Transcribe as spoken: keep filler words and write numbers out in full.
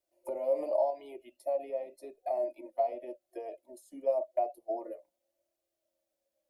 The Roman army retaliated and invaded the Insula Patuvorum.